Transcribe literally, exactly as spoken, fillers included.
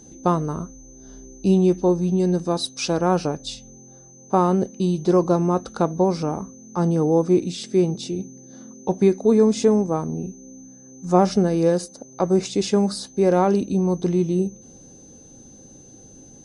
Pana i nie powinien was przerażać. Pan i droga Matka Boża, aniołowie i święci opiekują się wami. Ważne jest, abyście się wspierali i modlili